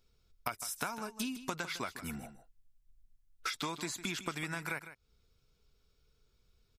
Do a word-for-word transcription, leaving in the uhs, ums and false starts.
отстала и подошла к нему. «Что ты спишь под виноградом?»